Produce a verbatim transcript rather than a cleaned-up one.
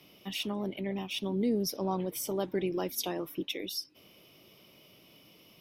National and international news along with celebrity lifestyle features.